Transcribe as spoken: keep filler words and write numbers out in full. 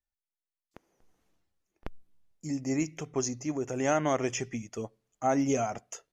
Il diritto positivo italiano ha recepito: agli art.